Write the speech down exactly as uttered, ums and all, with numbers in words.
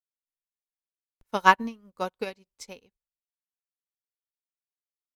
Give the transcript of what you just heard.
Forretningen godtgør dit tab.